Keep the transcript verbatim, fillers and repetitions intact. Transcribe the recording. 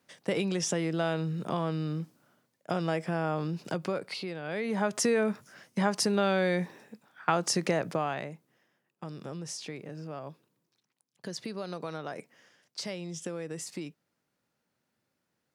the English that you learn on on like um, a book. You know, you have to you have to know how to get by on on the street as well, because people are not gonna like change the way they speak.